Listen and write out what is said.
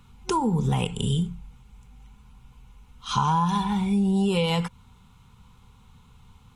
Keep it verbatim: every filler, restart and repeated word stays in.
杜磊。寒夜